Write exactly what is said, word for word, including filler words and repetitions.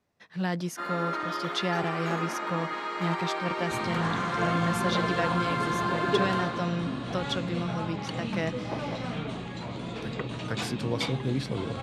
hľadisko, proste čiara, javisko, nejaká štvrtá stena. Tvaríme sa, že divák neexistuje. Čo je na tom to, čo by mohlo byť také... Tak, tak si to vlastne úplne vyslovila.